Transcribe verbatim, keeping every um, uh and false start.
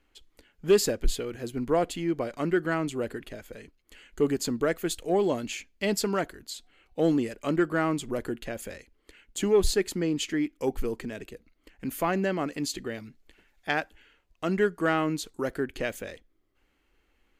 This episode has been brought to you by Underground's Record Cafe. Go get some breakfast or lunch and some records, only at Underground's Record Cafe, two oh six Main Street, Oakville, Connecticut. And find them on Instagram at Underground's Record Cafe.